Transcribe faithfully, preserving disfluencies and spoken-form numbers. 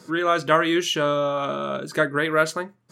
realized Dariush uh, has got great wrestling.